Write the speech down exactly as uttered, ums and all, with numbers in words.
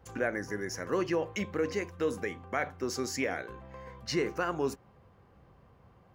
planes de desarrollo y proyectos de impacto social. Llevamos